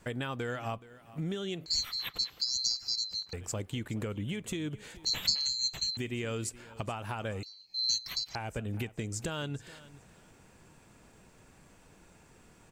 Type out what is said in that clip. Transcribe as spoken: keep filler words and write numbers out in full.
Right now, there are a million things. Like you can go to YouTube videos about how to happen and get things done.